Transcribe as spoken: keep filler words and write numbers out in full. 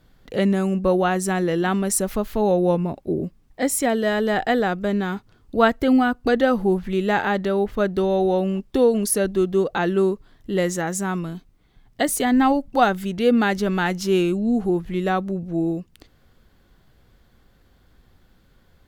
ene ŋu be woazã le lãmesẽfefewɔwɔ me o. Esia le ale elabena woate ŋu akpe ɖe hoʋlila aɖewo ƒe dɔwɔwɔ ŋu to ŋusẽdodo alo le zazã me. Esia na wokpɔa viɖe madzemadze wu hoʋlila bubuwo.